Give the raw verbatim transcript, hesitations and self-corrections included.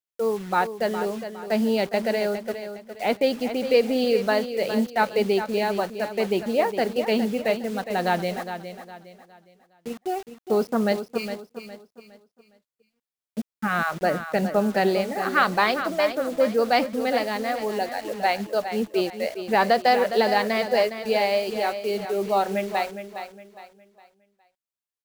तो बात कर लो, कहीं अटक रहे हो तो ऐसे ही किसी पे भी बस इंस्टा पे देख लिया, व्हाट्सएप पे देख लिया करके कहीं भी पैसे मत लगा देना। ठीक है? सोच समझ के हाँ, बस कंफर्म कर लेना। हाँ, बैंक में तुमको जो बैंक में लगाना है वो लगा लो, बैंक तो अपनी सेफ है। ज्यादातर लगाना है तो एसबीआई या फिर जो गवर्नमेंट बैंक